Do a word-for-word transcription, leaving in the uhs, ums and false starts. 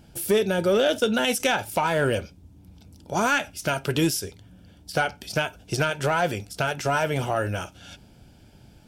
fit, and I go, that's a nice guy. Fire him. Why? He's not producing. He's not, he's not, he's not driving. He's not driving hard enough.